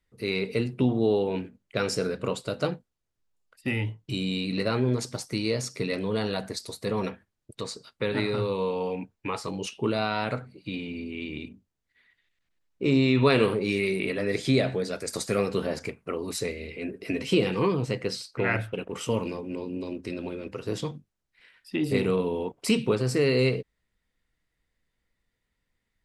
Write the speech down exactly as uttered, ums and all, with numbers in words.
Eh, él tuvo cáncer de próstata Sí, y le dan unas pastillas que le anulan la testosterona. Entonces ha ajá, perdido masa muscular y, y bueno, y la energía, pues la testosterona tú sabes que produce en- energía, ¿no? O sea que es como un claro. precursor, no, no, no entiendo muy bien el proceso. Sí, sí. Pero sí, pues ese